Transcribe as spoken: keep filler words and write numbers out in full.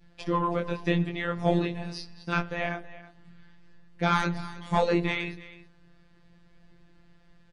pure with a thin veneer of holiness. It's not that. God's holy days